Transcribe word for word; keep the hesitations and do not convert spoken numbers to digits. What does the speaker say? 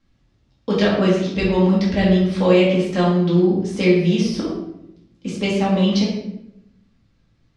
Outra coisa que pegou muito pra mim foi a questão do serviço, especialmente